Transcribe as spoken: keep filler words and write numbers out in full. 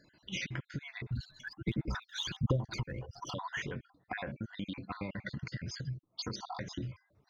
she completed three months walking scholarship at the American Cancer Society